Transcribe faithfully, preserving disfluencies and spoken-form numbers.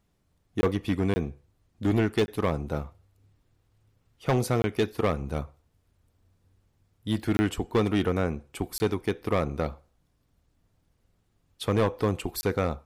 여기 비구는 눈을 꿰뚫어 안다. 형상을 꿰뚫어 안다. 이 둘을 조건으로 일어난 족쇄도 꿰뚫어 안다. 전에 없던 족쇄가